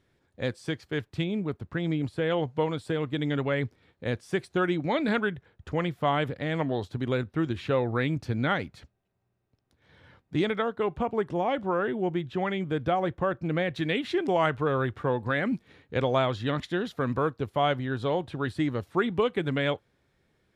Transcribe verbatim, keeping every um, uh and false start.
at six fifteen, with the premium sale, bonus sale getting underway at six thirty. one hundred twenty-five animals to be led through the show ring tonight. The Anadarko Public Library will be joining the Dolly Parton Imagination Library program. It allows youngsters from birth to five years old to receive a free book in the mail